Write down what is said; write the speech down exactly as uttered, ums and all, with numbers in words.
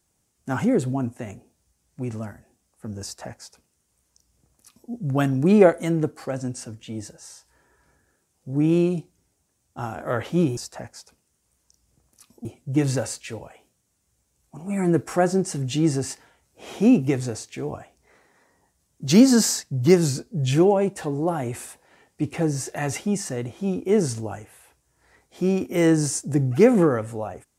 Now, here's one thing we learn from this text. When we are in the presence of Jesus, we, uh, or he, this text, gives us joy. When we are in the presence of Jesus, he gives us joy. Jesus gives joy to life because, as he said, he is life. He is the giver of life.